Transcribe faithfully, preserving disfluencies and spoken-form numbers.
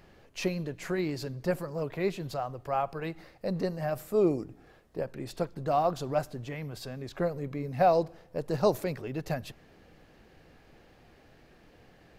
chained to trees in different locations on the property and didn't have food. Deputies took the dogs, arrested Jamison. He's currently being held at the Hill-Finkley detention.